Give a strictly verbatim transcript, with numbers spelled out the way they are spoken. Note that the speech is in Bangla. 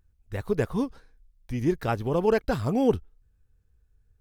দেখো দেখো, তীরের কাছ বরাবর একটা হাঙর!